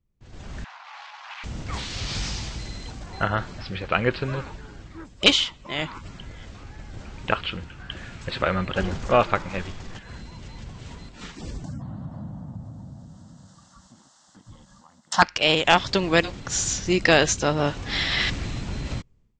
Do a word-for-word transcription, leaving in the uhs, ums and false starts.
Aha, hast du mich jetzt angezündet? Ich? Nee. Ich dachte schon. Ich habe einmal brennen. Oh, fucking heavy. Fuck ey, Achtung, wenn Sieger ist da.